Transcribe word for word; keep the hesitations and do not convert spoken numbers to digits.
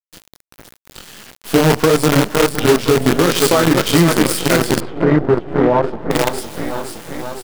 Former President George W. Bush cited Jesus as his favorite philosophy.